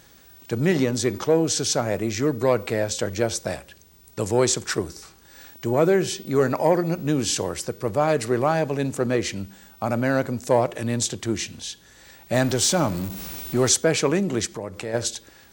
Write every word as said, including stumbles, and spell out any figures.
To millions in closed societies, your broadcasts are just that, the voice of truth. To others, you're an alternate news source that provides reliable information on American thought and institutions. And to some, your special English broadcasts